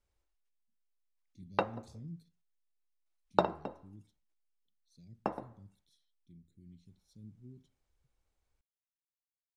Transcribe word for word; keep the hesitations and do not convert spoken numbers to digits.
Die waren krank, die waren tot, sagt verbackt, dem König jetzt sein Brot.